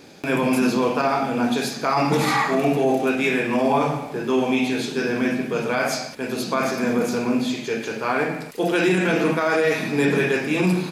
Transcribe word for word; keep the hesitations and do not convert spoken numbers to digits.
Ne vom dezvolta în acest campus cu încă o clădire nouă de două mii cinci sute de metri pătrați pentru spații de învățământ și cercetare. O clădire pentru care ne pregătim